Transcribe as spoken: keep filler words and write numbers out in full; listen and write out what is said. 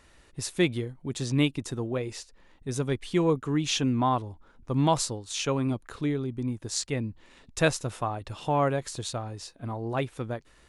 His figure, which is naked to the waist, is of a pure Grecian model. The muscles, showing up clearly beneath the skin, testify to hard exercise and a life of exercise.